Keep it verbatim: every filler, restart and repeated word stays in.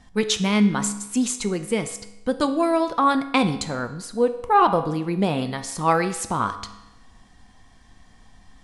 Rich men must cease to exist, but the world on any terms would probably remain a sorry spot.